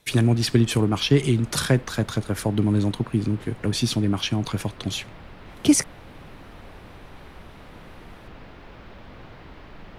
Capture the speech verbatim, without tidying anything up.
finalement disponibles sur le marché et une très très très très forte demande des entreprises. Donc là aussi, ce sont des marchés en très forte tension. Qu'est-ce